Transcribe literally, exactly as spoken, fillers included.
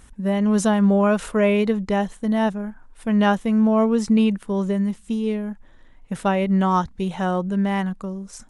Then was I more afraid of death than ever, for nothing more was needful than the fear, if I had not beheld the manacles.